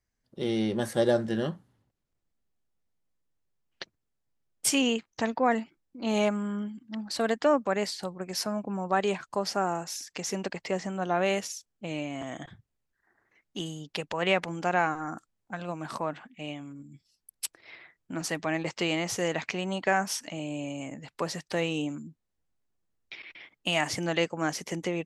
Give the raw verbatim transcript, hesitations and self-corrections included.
eh, más adelante, ¿no? Sí, tal cual. Em, sobre todo por eso, porque son como varias cosas que siento que estoy haciendo a la vez eh, y que podría apuntar a algo mejor. Em, no sé, ponerle estoy en ese de las clínicas, eh, después estoy eh, haciéndole como de asistente